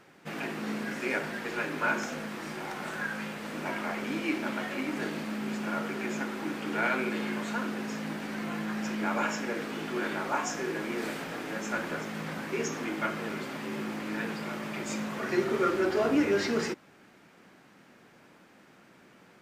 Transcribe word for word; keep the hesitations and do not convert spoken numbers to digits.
Vean, es además la raíz, la matriz de nuestra riqueza cultural en los Andes. Es la base de la cultura, la base de la vida de las comunidades altas es también parte de nuestra identidad, de nuestra riqueza. Porque disculpe, pero todavía yo sigo sin